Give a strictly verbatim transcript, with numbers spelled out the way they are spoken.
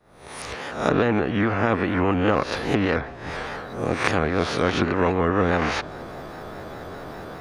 And then you have your nut here. Okay, that's actually the wrong way around.